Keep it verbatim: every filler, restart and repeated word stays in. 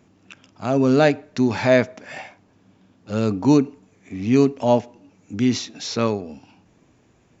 I would like to have a good view of Bissau